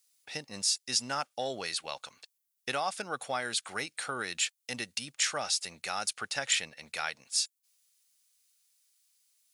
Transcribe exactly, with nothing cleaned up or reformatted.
Repentance is not always welcomed. It often requires great courage and a deep trust in God's protection and guidance.